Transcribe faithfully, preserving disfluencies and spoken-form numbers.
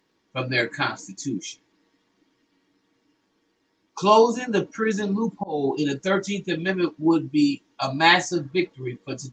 from their constitution. Closing the prison loophole in the thirteenth Amendment would be a massive victory for today.